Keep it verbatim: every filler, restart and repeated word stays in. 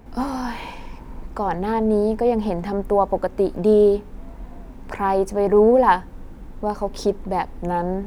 โอ้ยก่อนหน้านี้ก็ยังเห็นทำตัวปกติดีใครจะไปรู้ล่ะว่าเขาคิดแบบนั้น